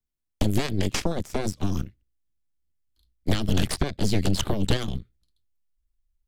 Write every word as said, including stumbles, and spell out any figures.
and then make sure it says on. Now the next step is you can scroll down